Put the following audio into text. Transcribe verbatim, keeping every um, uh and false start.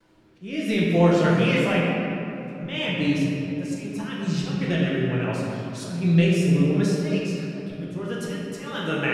He is the enforcer. He is like man-beast. At the same time, he's younger than everyone else, so he makes little mistakes. Like even towards the tail end of the match.